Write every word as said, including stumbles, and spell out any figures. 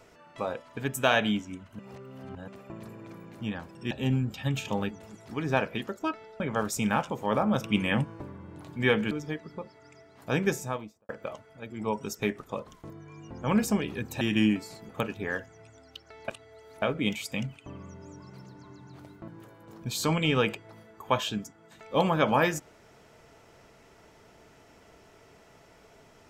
But if it's that easy, then, you know, intentionally. What is that, a paperclip? I don't think I've ever seen that before. That must be new. Maybe I've just a paperclip. I think this is how we start, though. I think we go up this paperclip. I wonder if somebody it is put it here. That would be interesting. There's so many like questions. Oh my god, why is